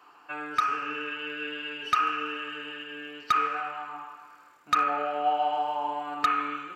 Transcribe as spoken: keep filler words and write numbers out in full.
是释迦牟尼